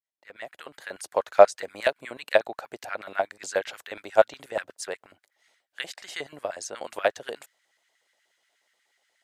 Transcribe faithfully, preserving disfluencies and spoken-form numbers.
Der Märkte und Trends Podcast der MEAG Munich Ergo Kapitalanlagegesellschaft MbH dient Werbezwecken. Rechtliche Hinweise und weitere Informationen